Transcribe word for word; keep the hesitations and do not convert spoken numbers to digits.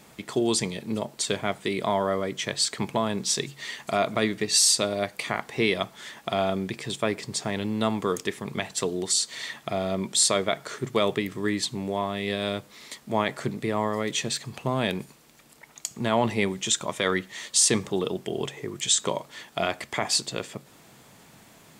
causing it not to have the R O H S compliancy. Uh, maybe this uh, cap here, um, because they contain a number of different metals, um, so that could well be the reason why uh, why it couldn't be R O H S compliant. Now on here we've just got a very simple little board here. We've just got a capacitor for